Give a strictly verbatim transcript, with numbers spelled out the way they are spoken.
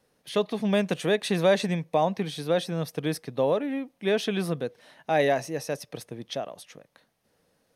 Защото в момента човек ще извадиш един паунд или ще извадиш един австралийски долар и гледаш Елизабет. А, и аз, аз, аз си представи Чарлз, човек.